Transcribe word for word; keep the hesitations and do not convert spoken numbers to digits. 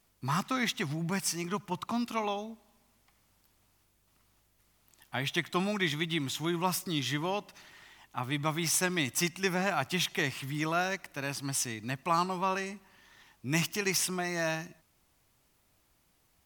Má to ještě vůbec někdo pod kontrolou? A ještě k tomu, když vidím svůj vlastní život a vybaví se mi citlivé a těžké chvíle, které jsme si neplánovali, nechtěli jsme je,